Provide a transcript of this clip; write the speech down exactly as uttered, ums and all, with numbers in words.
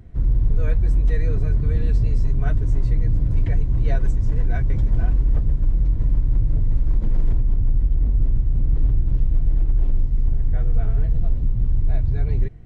Quando eu olho para esse interiorzão, que eu vejo assim, esses matos assim, chega e fica arrepiado assim, sei lá o que é que tá. A casa da Ângela. É, fizeram uma igreja.